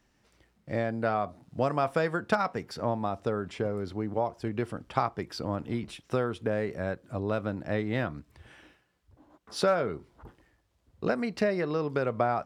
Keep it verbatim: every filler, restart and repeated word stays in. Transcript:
And uh, one of my favorite topics on my third show is we walk through different topics on each Thursday at eleven a.m. So let me tell you a little bit about